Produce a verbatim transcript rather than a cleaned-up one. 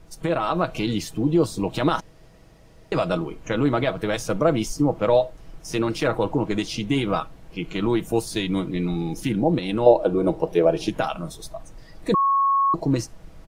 sperava che gli studios lo chiamassero. E va da lui, cioè lui magari poteva essere bravissimo, però se non c'era qualcuno che decideva che, che lui fosse in un, in un film o meno, lui non poteva recitarlo in sostanza. Che come